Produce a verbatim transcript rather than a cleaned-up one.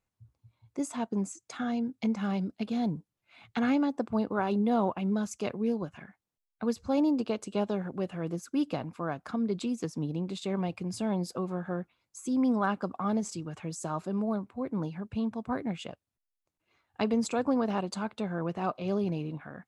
This happens time and time again, and I'm at the point where I know I must get real with her. I was planning to get together with her this weekend for a come to Jesus meeting to share my concerns over her seeming lack of honesty with herself and, more importantly, her painful partnership. I've been struggling with how to talk to her without alienating her,